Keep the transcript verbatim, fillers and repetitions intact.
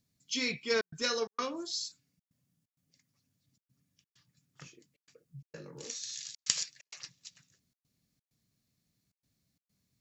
Jacob Delarose. Jacob Delarose.